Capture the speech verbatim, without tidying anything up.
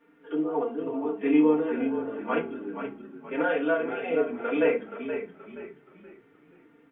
திரும்ப வந்து ரொம்ப தெளிவான வாய்ப்பு வாய்ப்பு ஏன்னா எல்லாருமே நல்ல நல்ல